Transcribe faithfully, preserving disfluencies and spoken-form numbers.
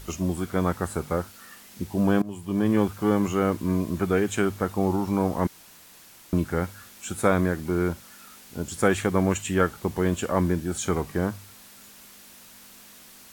też muzykę na kasetach i ku mojemu zdumieniu odkryłem, że wydajecie taką różną ambient przy całym jakby, przy całej świadomości, jak to pojęcie ambient jest szerokie.